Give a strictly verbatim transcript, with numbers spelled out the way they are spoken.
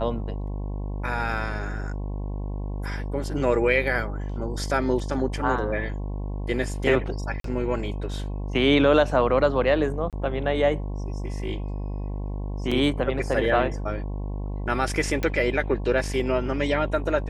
¿A dónde? A... ¿Cómo se llama? Noruega, güey. Me gusta, me gusta mucho ah, Noruega. Tienes, tiene paisajes muy bonitos. Sí, luego las auroras boreales, ¿no? También ahí hay. Sí, sí, sí. Sí, sí también estaría bien suave. Nada más que siento que ahí la cultura sí no, no me llama tanto la atención.